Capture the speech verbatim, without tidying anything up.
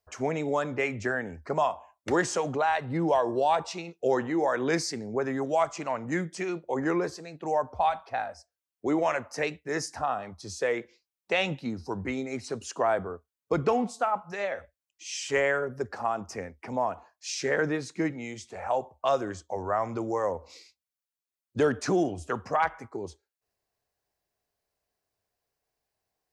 twenty-one day journey. Come on. We're so glad you are watching or you are listening, whether you're watching on YouTube or you're listening through our podcast. We want to take this time to say thank you for being a subscriber. But don't stop there. Share the content. Come on. Share this good news to help others around the world. They're tools. They're practicals.